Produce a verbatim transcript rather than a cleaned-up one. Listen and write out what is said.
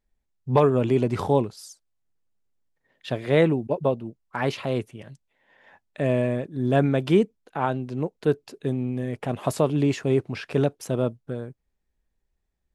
بره الليله دي خالص، شغال وبقبض وعايش حياتي يعني. أه لما جيت عند نقطة إن كان حصل لي شوية مشكلة بسبب